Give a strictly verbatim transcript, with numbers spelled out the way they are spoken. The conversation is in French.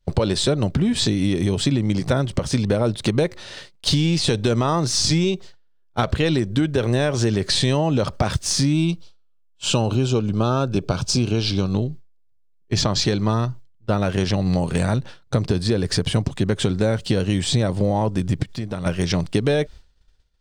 sont pas les seuls non plus. Il y a aussi les militants du Parti libéral du Québec qui se demandent si, après les deux dernières élections, leurs partis sont résolument des partis régionaux, essentiellement dans la région de Montréal. Comme tu as dit, à l'exception pour Québec solidaire, qui a réussi à avoir des députés dans la région de Québec.